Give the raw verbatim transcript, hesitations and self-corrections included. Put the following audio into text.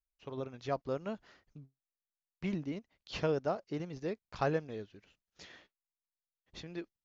sorularının cevaplarını bildiğin kağıda elimizde kalemle yazıyoruz. Şimdi